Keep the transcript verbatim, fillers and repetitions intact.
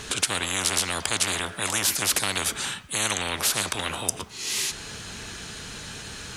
to try to use as an arpeggiator, at least this kind of analog sample and hold.